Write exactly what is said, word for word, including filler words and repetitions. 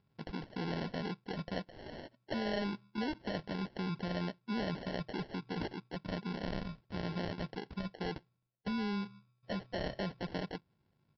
tőle az erőtletet. Nem szeretem szerintem ilyen felkészítésükben hallgatóknak, hogy ezt a